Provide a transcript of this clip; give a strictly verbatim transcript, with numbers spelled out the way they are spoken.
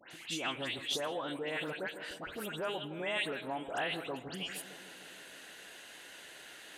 ja, zijn gestel en dergelijke. Maar ik vind het wel opmerkelijk, want eigenlijk ook die